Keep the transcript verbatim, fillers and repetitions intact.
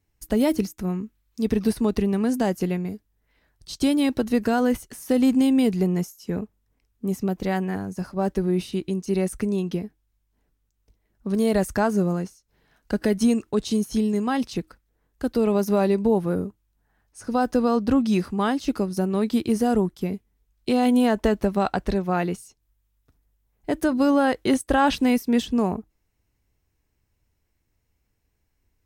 обстоятельствам, не предусмотренным издателями, чтение подвигалось с солидной медленностью, несмотря на захватывающий интерес книги. В ней рассказывалось, как один очень сильный мальчик, которого звали Бовою, схватывал других мальчиков за ноги и за руки, и они от этого отрывались. Это было и страшно, и смешно.